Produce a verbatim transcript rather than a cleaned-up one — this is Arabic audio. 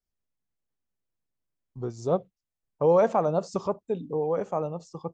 بالظبط. هو واقف على نفس خط ال... هو واقف على نفس خط